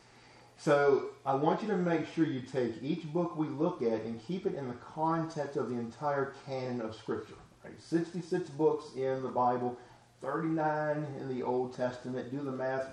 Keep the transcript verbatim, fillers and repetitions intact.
So I want you to make sure you take each book we look at and keep it in the context of the entire canon of Scripture. Right? sixty-six books in the Bible, thirty-nine in the Old Testament. Do the math.